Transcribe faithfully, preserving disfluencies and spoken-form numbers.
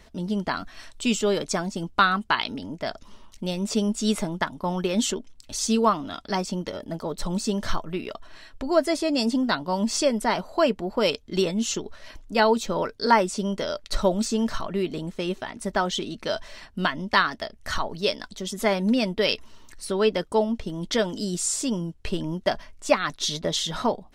民进党据说有将近八百名的年轻基层党工联署，希望呢赖清德能够重新考虑哦。不过这些年轻党工现在会不会联署要求赖清德重新考虑林非凡，这倒是一个蛮大的考验啊，就是在面对所谓的公平正义性平的价值的时候，